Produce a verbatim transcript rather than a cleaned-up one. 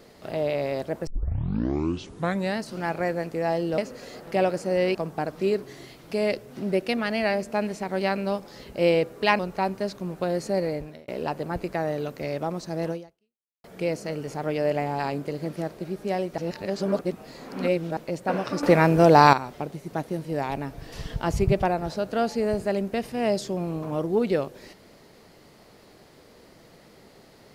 Eh, España es una red de entidades locales que a lo que se dedica a compartir que, de qué manera están desarrollando eh, planes constantes, como puede ser en, en la temática de lo que vamos a ver hoy aquí, que es el desarrollo de la inteligencia artificial, y también somos, eh, estamos gestionando la participación ciudadana. Así que para nosotros y desde el INPEFE es un orgullo